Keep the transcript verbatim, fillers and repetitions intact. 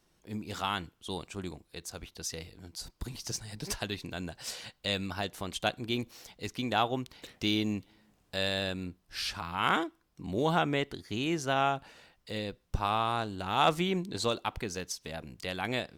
im Iran, so, Entschuldigung, jetzt habe ich das ja, jetzt bringe ich das nachher total durcheinander, ähm, halt vonstatten ging. Es ging darum, den ähm, Schah Mohammed Reza äh, Pahlavi soll abgesetzt werden, der lange